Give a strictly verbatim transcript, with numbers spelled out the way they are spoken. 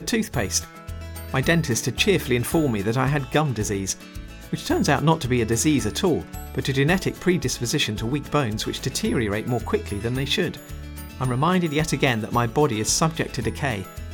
toothpaste. My dentist had cheerfully informed me that I had gum disease, which turns out not to be a disease at all, but a genetic predisposition to weak bones which deteriorate more quickly than they should. I'm reminded yet again that my body is subject to decay,